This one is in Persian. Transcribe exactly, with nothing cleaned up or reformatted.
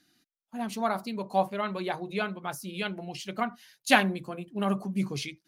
حالا شما رفتین با کافران، با یهودیان، با مسیحیان، با مشرکان جنگ میکنید، اونا رو کوب میکشید.